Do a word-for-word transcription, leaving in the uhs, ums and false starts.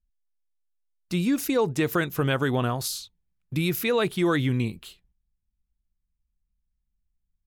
Do you feel different from everyone else? Do you feel like you are unique?